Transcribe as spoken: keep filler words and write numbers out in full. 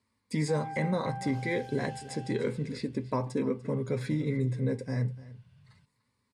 Dieser Emma-Artikel leitete die öffentliche Debatte über Pornografie im Internet ein.